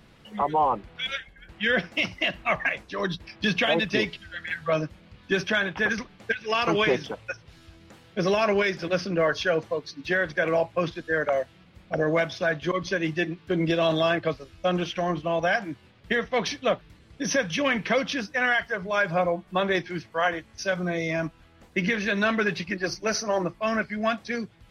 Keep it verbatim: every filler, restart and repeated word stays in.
I'm on. You're in. All right, George. Just trying Thank to take you. care of you, brother. Just trying to. T- there's, there's a lot of ways. To there's a lot of ways to listen to our show, folks. And Jared's got it all posted there at our at our website. George said he didn't couldn't get online because of the thunderstorms and all that. And here, folks, look. It said join Coach's Interactive Live Huddle Monday through Friday at seven a.m. He gives you a number that you can just listen on the phone if you want to.